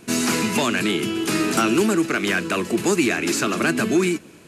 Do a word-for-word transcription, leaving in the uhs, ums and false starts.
Bona nit. El número premiat del cupó diari celebrat avui